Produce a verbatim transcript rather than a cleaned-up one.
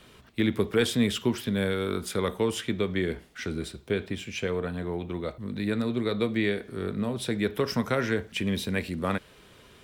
Ili potpredsjednik Skupštine Celakovski dobije šezdeset pet tisuća eura, njegova udruga. Jedna udruga dobije novce gdje točno kaže, čini mi se nekih dvanaest